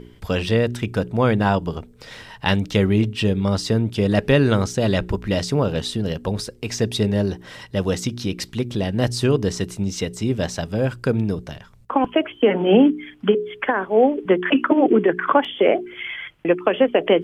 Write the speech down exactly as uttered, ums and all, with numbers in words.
Projet Tricote-moi un arbre. Anne Kerridge mentionne que l'appel lancé à la population a reçu une réponse exceptionnelle. La voici qui explique la nature de cette initiative à saveur communautaire. Confectionner des petits carreaux de tricot ou de crochet. Le projet s'appelle